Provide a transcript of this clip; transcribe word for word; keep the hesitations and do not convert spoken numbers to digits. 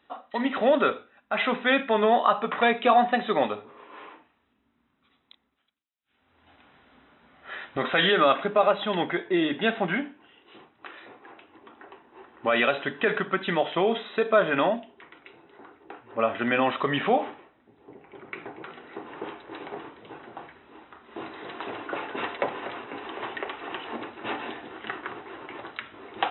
au micro-ondes à chauffer pendant à peu près quarante-cinq secondes. Donc ça y est, ma préparation donc est bien fondue. Bon, il reste quelques petits morceaux, c'est pas gênant. Voilà, je mélange comme il faut.